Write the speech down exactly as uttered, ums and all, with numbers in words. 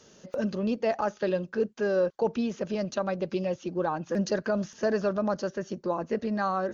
întrunite astfel încât copiii să fie în cea mai deplină siguranță. Încercăm să rezolvăm această situație prin a